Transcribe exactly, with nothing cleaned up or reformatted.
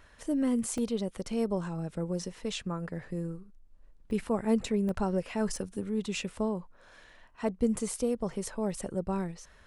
The man seated at the table, however, was a fishmonger who, before entering the public house of the Rue de Chaffaut, had been to stable his horse at Le Bar's.